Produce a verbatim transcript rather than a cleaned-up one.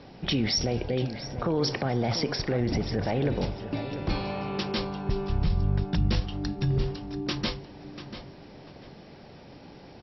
Juice lately, caused by less explosives available.